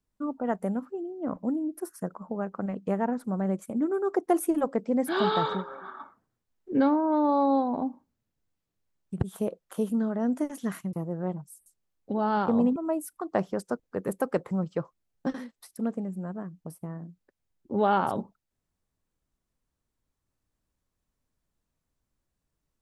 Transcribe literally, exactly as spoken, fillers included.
No, espérate, no fue un niño. Un niñito se acercó a jugar con él y agarra a su mamá y le dice, no, no, no, ¿qué tal si lo que tienes es contagio? ¡Ah! No, Y dije, qué ignorante es la gente, de veras. Que mi wow, niño me hizo contagio esto, que- esto que tengo yo. Pues tú no tienes nada, o sea, wow.